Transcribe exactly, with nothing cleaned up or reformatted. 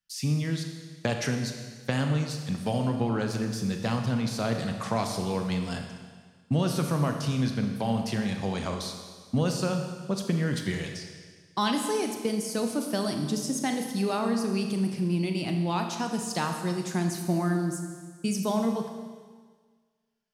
Seniors, veterans, families, and vulnerable residents in the downtown east side and across the lower mainland. Melissa from our team has been volunteering at Holy House. Melissa, what's been your experience? Honestly, it's been so fulfilling just to spend a few hours a week in the community and watch how the staff really transforms these vulnerable